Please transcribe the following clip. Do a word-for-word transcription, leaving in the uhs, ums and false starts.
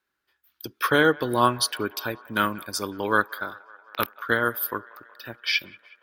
The prayer belongs to a type known as a lorica, a prayer for protection.